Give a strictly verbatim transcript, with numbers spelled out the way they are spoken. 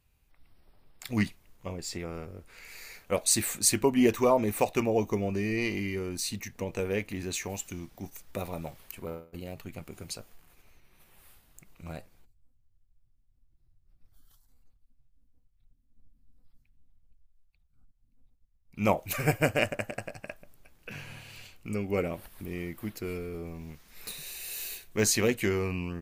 Oui. Ah ouais, c'est euh, alors c'est f- c'est pas obligatoire mais fortement recommandé et euh, si tu te plantes avec les assurances te couvrent pas vraiment. Tu vois, il y a un truc un peu comme ça. Ouais. Non. Donc voilà. Mais écoute, euh, ouais, c'est vrai que